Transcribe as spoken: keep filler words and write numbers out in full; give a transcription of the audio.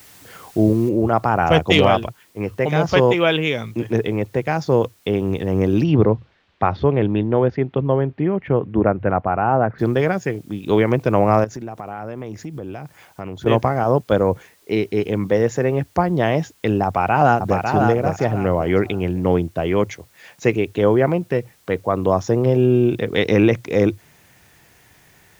un, una parada. Festival. Como, en este como caso, un festival gigante. En, en este caso, en, en el libro, pasó en el mil novecientos noventa y ocho durante la parada de Acción de Gracias, y obviamente no van a decir la parada de Macy's, ¿verdad? Anuncio sí. no pagado, pero eh, eh, en vez de ser en España es en la parada la de parada, Acción de Gracias en Nueva York en el noventa y ocho. O sea que, que obviamente pues cuando hacen el... el, el, el